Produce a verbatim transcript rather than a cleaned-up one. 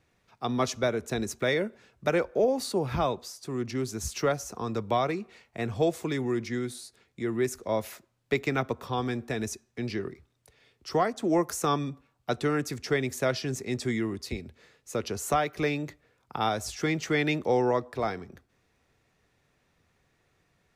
a much better tennis player, but it also helps to reduce the stress on the body and hopefully reduce your risk of picking up a common tennis injury. Try to work some alternative training sessions into your routine, such as cycling, uh, strength training, or rock climbing.